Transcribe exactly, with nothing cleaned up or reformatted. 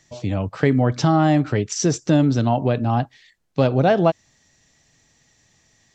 you know, create more time, create systems and all whatnot. But what I like